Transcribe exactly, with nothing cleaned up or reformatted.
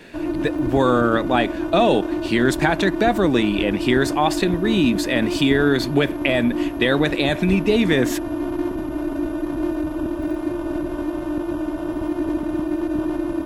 that were like, oh, here's Patrick Beverley, and here's Austin Reeves, and here's with, and they're with Anthony Davis.